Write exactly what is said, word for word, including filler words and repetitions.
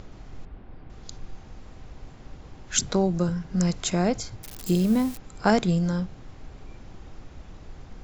Чтобы начать, имя Арина.